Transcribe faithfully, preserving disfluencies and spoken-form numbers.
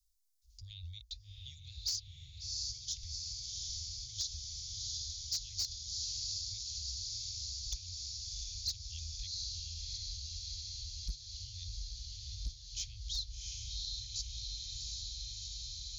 Ground meat, U S Roast beef, roasted, sliced, meatball, done, suckling thick, pork, pork loin, pork chops, ribs.